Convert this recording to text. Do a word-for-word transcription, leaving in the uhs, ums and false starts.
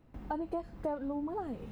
อันนี้แกแกรู้เมื่อไหร่